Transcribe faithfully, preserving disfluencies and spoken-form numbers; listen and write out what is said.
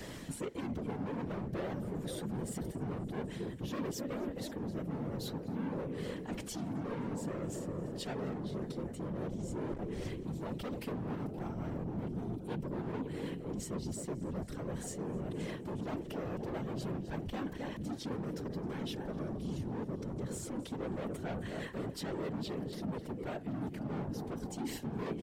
C'est évidemment un père, vous vous souvenez certainement de, je l'espère, puisque nous avons soutenu activement ce challenge qui a été réalisé il y a quelques mois par Nelly et Bruno. Il s'agissait de la traversée des lacs de la région PACA, dix kilomètres de nage pendant dix jours, autant dire cent kilomètres, un challenge qui n'était pas uniquement sportif, mais